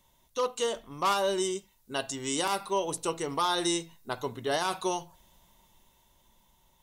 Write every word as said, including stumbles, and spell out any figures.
Toke mbali na T V yako, usitoke mbali na kompyuta yako.